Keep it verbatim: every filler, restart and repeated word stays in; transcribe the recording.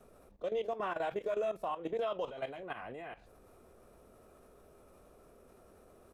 ก็นี่ก็มาแล้วพี่ก็เริ่มซ้อมดิพี่จะมาบ่นอะไรนักหนาเนี่ย